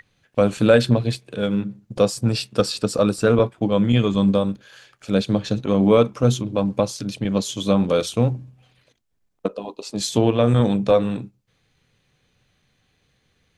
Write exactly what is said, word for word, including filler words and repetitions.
Weil vielleicht mache ich ähm, das nicht, dass ich das alles selber programmiere, sondern vielleicht mache ich das über WordPress und dann bastel ich mir was zusammen, weißt du? Da dauert das nicht so lange und dann